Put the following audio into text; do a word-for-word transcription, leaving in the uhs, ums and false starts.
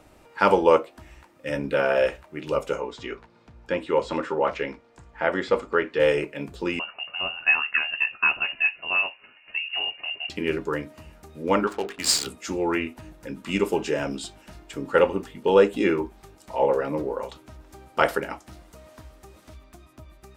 have a look, and uh, we'd love to host you. Thank you all so much for watching. Have yourself a great day, and please continue to bring wonderful pieces of jewelry and beautiful gems to incredible people like you all around the world. Bye for now.